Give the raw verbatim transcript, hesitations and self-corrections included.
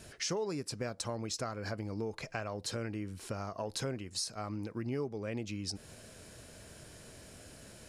Surely it's about time we started having a look at alternative uh, alternatives, um, renewable energies.